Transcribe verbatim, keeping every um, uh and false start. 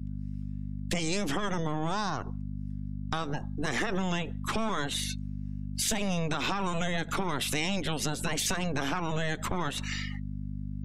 that you've heard him around of the heavenly chorus singing the Hallelujah chorus, the angels as they sang the Hallelujah chorus.